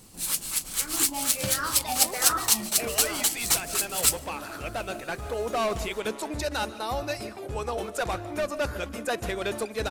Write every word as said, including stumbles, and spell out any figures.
然后我们把核弹呢给它勾到铁轨的中间呢，然后呢一会儿呢我们再把公交车的核钉在铁轨的中间呢。